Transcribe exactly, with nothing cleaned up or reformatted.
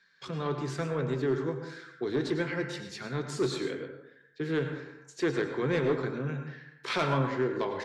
碰到第三个问题，就是说，我觉得这边还是挺强调自学的，就是就在国内，我可能盼望是老师